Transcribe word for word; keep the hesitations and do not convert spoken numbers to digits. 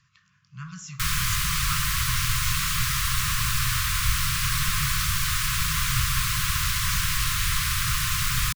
Number sequence